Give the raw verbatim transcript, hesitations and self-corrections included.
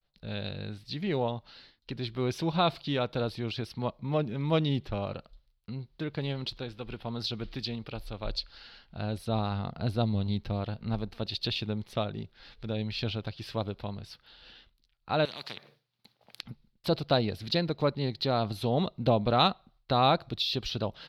e, zdziwiło. Kiedyś były słuchawki, a teraz już jest mo mo monitor. Tylko nie wiem, czy to jest dobry pomysł, żeby tydzień pracować za, za monitor, nawet dwadzieścia siedem cali. Wydaje mi się, że taki słaby pomysł. Ale okej. Okay. Co tutaj jest? Widziałem dokładnie, jak działa w Zoom. Dobra, tak, bo ci się przydał.